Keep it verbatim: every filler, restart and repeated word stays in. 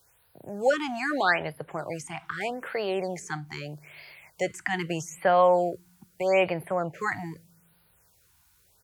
what in your mind is the point where you say, I'm creating something that's going to be so big and so important